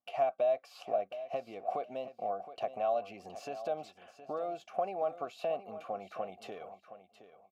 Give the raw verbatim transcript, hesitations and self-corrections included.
CapEx, like heavy equipment or technologies and systems, rose twenty-one percent in twenty twenty-two.